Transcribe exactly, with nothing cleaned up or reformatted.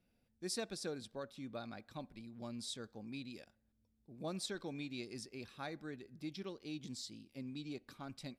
This episode is brought to you by my company, One Circle Media. One Circle Media is a hybrid digital agency and media content